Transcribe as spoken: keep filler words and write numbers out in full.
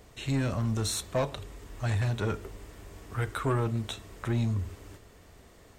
Here on the spot I had a recurrent dream.